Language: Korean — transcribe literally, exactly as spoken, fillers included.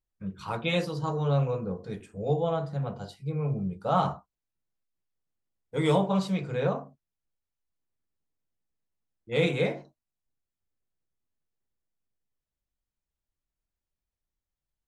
음, 가게에서 사고 난 건데 어떻게 종업원한테만 다 책임을 묻니까? 여기 영업 방침이 그래요? 예, 예?